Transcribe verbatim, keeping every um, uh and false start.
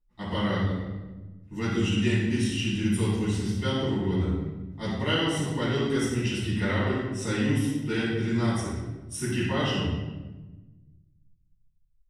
аппарата в этот же день тысяча девятьсот восемьдесят пятого года отправился в полет космический корабль «Союз Т тринадцать» с экипажем